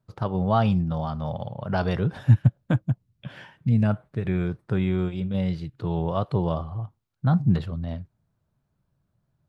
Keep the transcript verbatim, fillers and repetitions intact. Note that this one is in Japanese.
多分ワインのあの、ラベルになってるというイメージと、あとは、なんて言うんでしょうね。